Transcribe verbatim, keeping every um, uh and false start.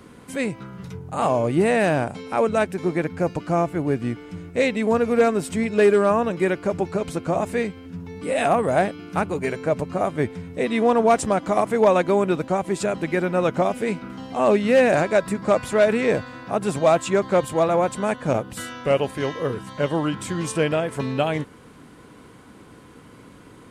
Coffee? Oh, yeah. I would like to go get a cup of coffee with you. Hey, do you want to go down the street later on and get a couple cups of coffee? Yeah, all right. I'll go get a cup of coffee. Hey, do you want to watch my coffee while I go into the coffee shop to get another coffee? Oh, yeah. I got two cups right here. I'll just watch your cups while I watch my cups. Battlefield Earth, every Tuesday night from nine